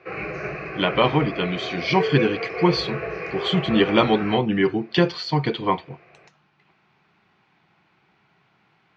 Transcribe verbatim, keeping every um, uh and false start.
La parole est à Monsieur Jean-Frédéric Poisson, pour soutenir l'amendement numéro quatre cent quatre-vingt-trois.